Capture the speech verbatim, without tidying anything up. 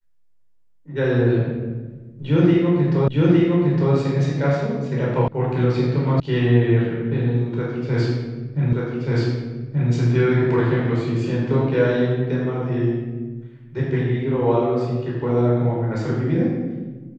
Ya, ya, ya. Yo digo que todo, yo digo que todas en ese caso sería pop, porque lo siento más que r- en retroceso, en retroceso, en el sentido de que, por ejemplo, si siento que hay un tema de, de peligro o algo así que pueda como amenazar mi vida,